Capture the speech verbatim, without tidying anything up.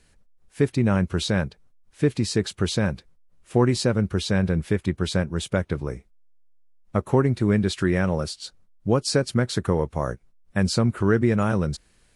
fifty-nine percent, fifty-six percent, forty-seven percent and fifty percent respectively. According to industry analysts, what sets Mexico apart, and some Caribbean islands,